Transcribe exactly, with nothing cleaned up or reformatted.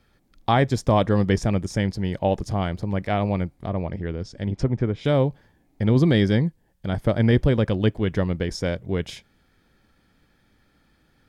I just thought drum and bass sounded the same to me all the time. So I'm like, I don't want to, I don't want to hear this. And he took me to the show, and it was amazing. And I felt, and they played like a liquid drum and bass set, which